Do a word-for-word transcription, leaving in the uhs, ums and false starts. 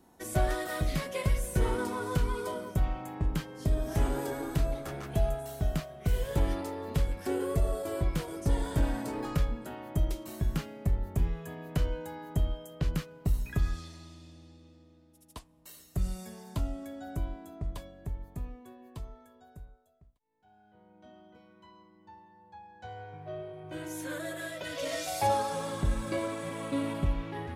사랑하겠어.